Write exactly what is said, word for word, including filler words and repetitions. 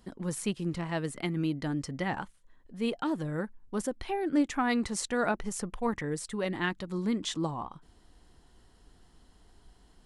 was seeking to have his enemy done to death. The other was apparently trying to stir up his supporters to an act of lynch law.